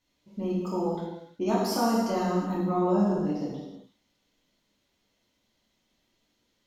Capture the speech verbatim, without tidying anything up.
technique called the upside down and roll over method.